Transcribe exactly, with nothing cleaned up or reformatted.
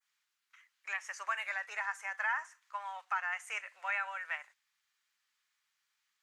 Se supone que la tiras hacia atrás como para decir voy a volver.